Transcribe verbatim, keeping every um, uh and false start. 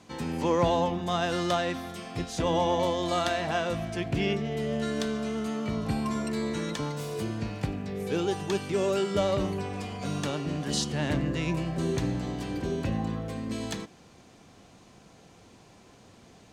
For all my life, it's all I have to give. Fill it with your love and understanding.